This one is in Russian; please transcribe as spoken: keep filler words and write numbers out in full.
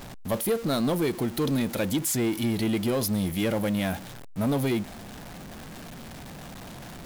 В ответ на новые культурные традиции и религиозные верования, на новые